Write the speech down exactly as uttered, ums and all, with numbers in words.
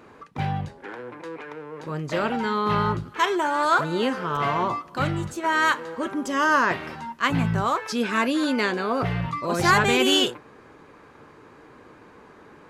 Buongiorno. Hallo. 你好。こんにちは。Guten Tag。アイナと千春のおしゃべり。